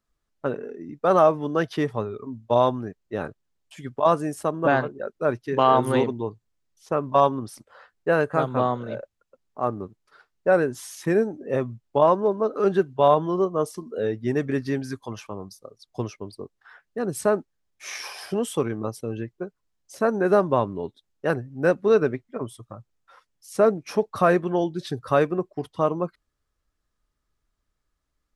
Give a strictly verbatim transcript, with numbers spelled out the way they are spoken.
Hani ben abi bundan keyif alıyorum. Bağımlıyım yani. Çünkü bazı insanlar var Ben ya der ki e, bağımlıyım. zorunda ol. Sen bağımlı mısın? Yani Ben kankam bağımlıyım. anladım. Yani senin e, bağımlı olman önce bağımlılığı nasıl e, yenebileceğimizi konuşmamız lazım. Konuşmamız lazım. Yani sen şunu sorayım ben sana öncelikle. Sen neden bağımlı oldun? Yani ne, bu ne demek biliyor musun kanka? Sen çok kaybın olduğu için kaybını kurtarmak